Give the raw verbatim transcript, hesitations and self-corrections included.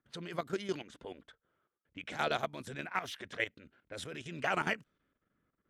zum Evakuierungspunkt. Die Kerle haben uns in den Arsch getreten. Das würde ich ihnen gerne heim...